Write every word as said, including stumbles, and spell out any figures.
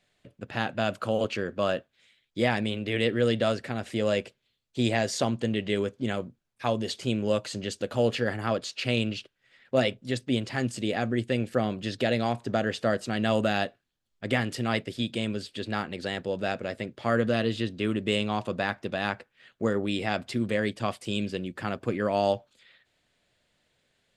the Pat Bev culture. But yeah, I mean, dude, it really does kind of feel like he has something to do with, you know, how this team looks and just the culture and how it's changed, like just the intensity, everything from just getting off to better starts. And I know that, again, tonight, the Heat game was just not an example of that, but I think part of that is just due to being off a back-to-back where we have two very tough teams and you kind of put your all